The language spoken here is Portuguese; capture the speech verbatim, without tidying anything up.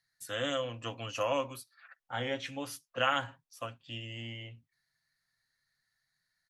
de alguns jogos. Aí eu ia te mostrar, só que